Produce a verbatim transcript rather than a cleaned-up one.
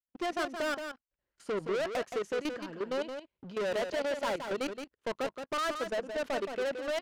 कितें सांगता सगळ्यो एक्सेसरी घालूनय गियराच्या हे सायकलीक फकत पांच हजार रुपया फारीक केले तुवें.